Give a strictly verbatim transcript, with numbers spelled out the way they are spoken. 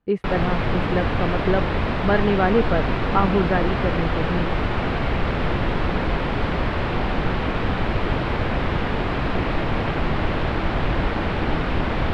اس طرح اس لفظ کا مطلب مرنے والے پر آہوزاری کرنے کے ہیں۔